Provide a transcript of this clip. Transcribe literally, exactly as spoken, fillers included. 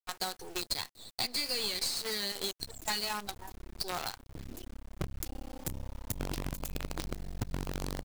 到独立展，但这个也是以大量的做了。